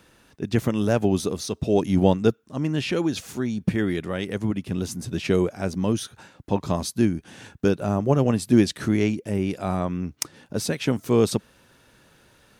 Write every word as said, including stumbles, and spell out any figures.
the different levels of support you want. The, I mean, the show is free, period, right? Everybody can listen to the show, as most podcasts do. But um, what I wanted to do is create a um, a section for